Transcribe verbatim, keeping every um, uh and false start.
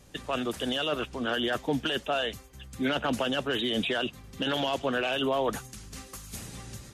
Cuando tenía la responsabilidad completa de, de una campaña presidencial, me no me voy a poner a él ahora.